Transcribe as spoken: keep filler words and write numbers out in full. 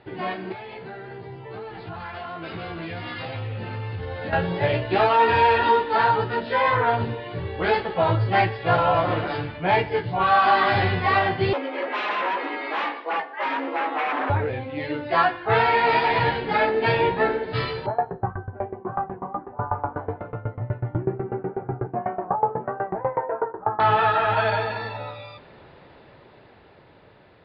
The neighbors put a smile on the gloomiest day. Just take your little troubles and share them with the folks next door. Makes it twice as easy. If you've got friends and neighbors,